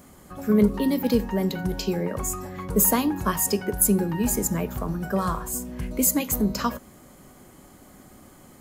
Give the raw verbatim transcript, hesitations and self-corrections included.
from an innovative blend of materials, the same plastic that single use is made from and glass. This makes them tough